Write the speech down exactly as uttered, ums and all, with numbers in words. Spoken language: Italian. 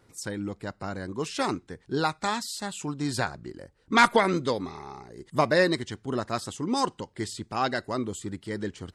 tassello che appare angosciante, la tassa sul disabile. Ma quando mai? Va bene che c'è pure la tassa sul morto, che si paga quando si richiede il certificato